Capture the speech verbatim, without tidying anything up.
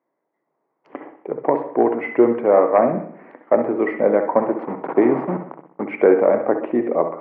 Der Postbote stürmte herein, rannte so schnell er konnte zum Tresen und stellte ein Paket ab.